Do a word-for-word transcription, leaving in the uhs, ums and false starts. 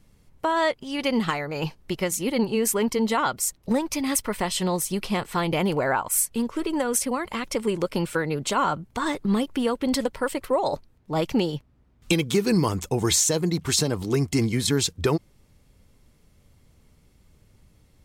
But you didn't hire me because you didn't use LinkedIn Jobs. LinkedIn has professionals you can't find anywhere else, including those who aren't actively looking for a new job, but might be open to the perfect role, like me. In a given month, over seventy percent of LinkedIn users don't...